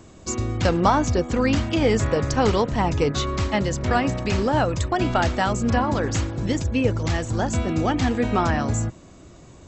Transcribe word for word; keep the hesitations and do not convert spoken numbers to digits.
The Mazda three is the total package and is priced below twenty-five thousand dollars. This vehicle has less than one hundred miles.